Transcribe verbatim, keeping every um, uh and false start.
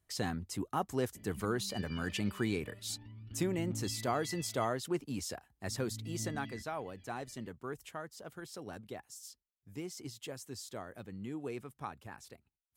X M to uplift diverse and emerging creators. Tune in to Stars and Stars with Issa as host Issa Nakazawa dives into birth charts of her celeb guests. This is just the start of a new wave of podcasting.